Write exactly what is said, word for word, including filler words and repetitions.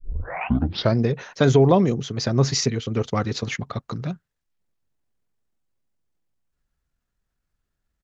Sen de sen zorlanmıyor musun? Mesela nasıl hissediyorsun dört vardiya çalışmak hakkında?